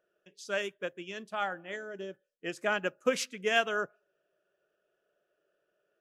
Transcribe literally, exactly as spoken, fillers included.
sake that the entire narrative is kind of pushed together